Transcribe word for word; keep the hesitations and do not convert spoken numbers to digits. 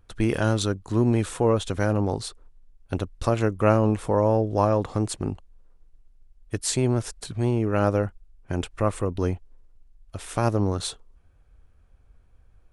to be as a gloomy forest of animals, and a pleasure ground for all wild huntsmen. It seemeth to me rather, and preferably, a fathomless